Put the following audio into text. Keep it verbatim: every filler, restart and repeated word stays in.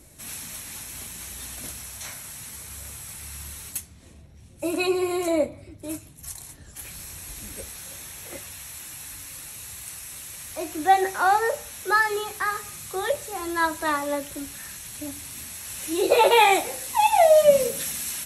Ik ben allemaal niet akkoord en altijd.